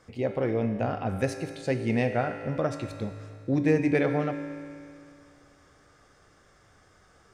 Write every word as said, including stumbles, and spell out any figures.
Οικία προϊόντα, αν δεν σκεφτώ σαν γυναίκα, δεν μπορώ να σκεφτώ ούτε τι περιεχόμενο